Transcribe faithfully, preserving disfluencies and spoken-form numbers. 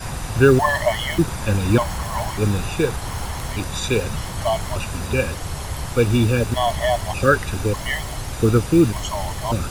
There were a youth and a young girl in the ship. It said God must be dead, but he had not had the heart to go near them, for the food was all gone.